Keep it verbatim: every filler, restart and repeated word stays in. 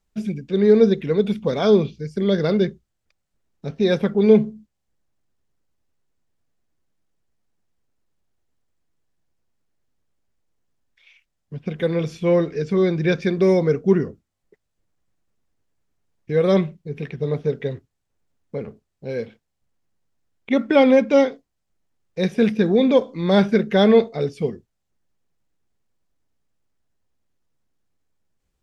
sesenta y tres millones de kilómetros cuadrados, es el más grande. Así es, Facundo. Más cercano al Sol, eso vendría siendo Mercurio, ¿sí, verdad? Es el que está más cerca. Bueno, a ver. ¿Qué planeta es el segundo más cercano al Sol?